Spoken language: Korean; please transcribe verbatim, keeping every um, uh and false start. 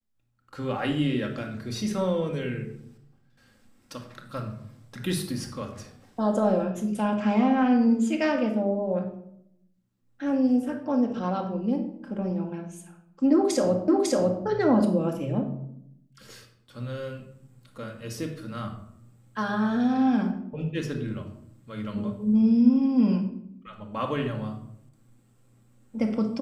그 아이의 약간 그 시선을 딱 약간 느낄 수도 있을 것 같아. 맞아요. 진짜 다양한 시각에서 한 사건을 바라보는 그런 영화였어요. 근데 혹시, 어, 혹시 어떤 영화 좋아하세요? 저는 약간 에스에프나 아, 범죄 스릴러 막 이런 거, 음. 막 마블 영화. 근데 보통